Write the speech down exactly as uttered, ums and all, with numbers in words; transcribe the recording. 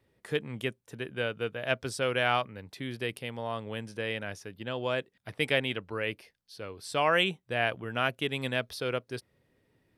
couldn't get to the, the, the, the episode out. And then Tuesday came along, Wednesday, and I said, you know what? I think I need a break. So sorry that we're not getting an episode up this